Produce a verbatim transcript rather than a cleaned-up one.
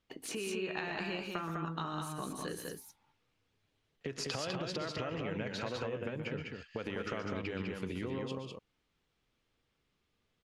to uh, hear from our sponsors. It's time to start planning your next holiday adventure, whether you're traveling to Germany for the Euros